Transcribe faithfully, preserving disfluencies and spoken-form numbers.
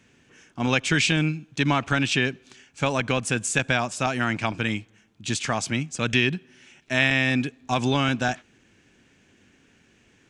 I'm an electrician, did my apprenticeship, felt like God said, step out, start your own company, just trust me. So I did. And I've learned that